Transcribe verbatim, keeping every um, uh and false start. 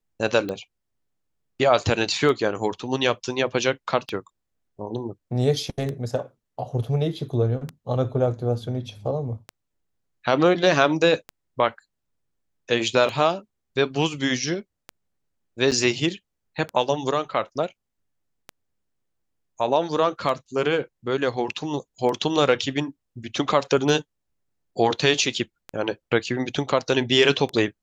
Ne derler? Bir alternatifi yok yani. Hortumun yaptığını yapacak kart yok. Anladın mı? Niye şey mesela hortumu ne için kullanıyorum? Ana kule aktivasyonu için falan mı? Hem öyle hem de bak, ejderha ve buz büyücü ve zehir hep alan vuran kartlar. Alan vuran kartları böyle hortum, hortumla rakibin bütün kartlarını ortaya çekip, yani rakibin bütün kartlarını bir yere toplayıp